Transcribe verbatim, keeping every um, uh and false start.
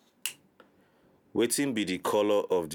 Wetin be the color of the